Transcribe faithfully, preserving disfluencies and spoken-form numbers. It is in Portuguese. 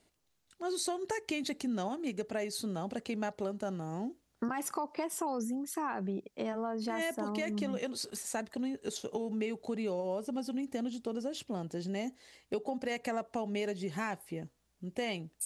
Mas o sol não tá quente aqui não, amiga, pra isso não, pra queimar a planta não. Mas qualquer solzinho, sabe? Elas já É, porque é são. aquilo, eu não- você sabe que eu, não- eu sou meio curiosa, mas eu não entendo de todas as plantas, né? Eu comprei aquela palmeira de ráfia, não tem?